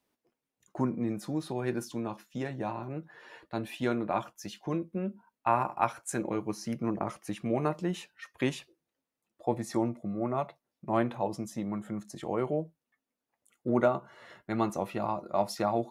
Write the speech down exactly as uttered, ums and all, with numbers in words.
Kunden hinzu. So hättest du nach vier Jahren dann vierhundertachtzig Kunden, a achtzehn Euro siebenundachtzig monatlich, sprich Provision pro Monat neuntausendsiebenundfünfzig Euro. Oder wenn man es auf Jahr, aufs Jahr hoch